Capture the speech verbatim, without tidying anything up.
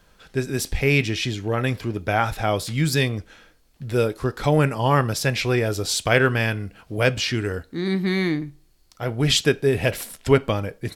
this, this page as she's running through the bathhouse using the Krakoan arm essentially as a Spider-Man web shooter. Mm-hmm. I wish that it had Thwip on it. It